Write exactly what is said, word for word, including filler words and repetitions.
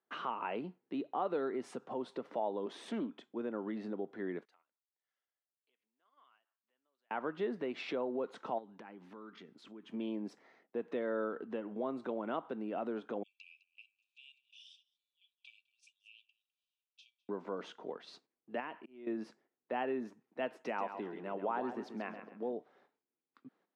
high, the other is supposed to follow suit within a reasonable period of time. If not, then those averages, they show what's called divergence, which means that they're that one's going up and the other's going reverse course. That is that is that's Dow, Dow theory. Now, now why, why does this matter? matter? Well,